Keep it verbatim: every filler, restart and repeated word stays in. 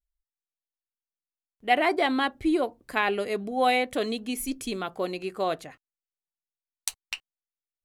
Daraja ma pi okalo e bwoye to nigi sitima koni gi kocha.